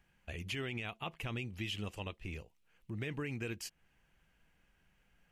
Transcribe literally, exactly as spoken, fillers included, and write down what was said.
during our upcoming Visionathon appeal, remembering that it's